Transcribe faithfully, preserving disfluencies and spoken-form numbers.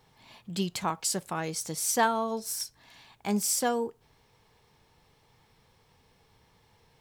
detoxifies the cells, and so